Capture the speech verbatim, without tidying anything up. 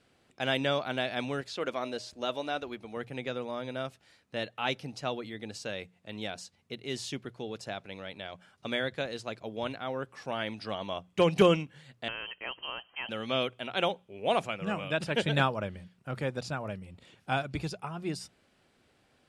And I know, and, I, and we're sort of on this level now that we've been working together long enough that I can tell what you're going to say. And yes, it is super cool what's happening right now. America is like a one-hour crime drama. Dun dun. And the remote, and I don't want to find the no, remote. No, that's actually not what I mean. Okay, that's not what I mean. Uh, because obviously,